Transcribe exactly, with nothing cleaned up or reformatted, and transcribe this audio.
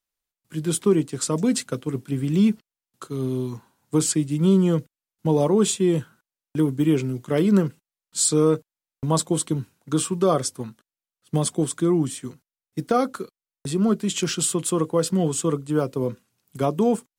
предыстории тех событий, которые привели к воссоединению Малороссии, левобережной Украины с московским государством, с Московской Русью. Итак, зимой тысяча шестьсот сорок восьмого — сорок девятого годов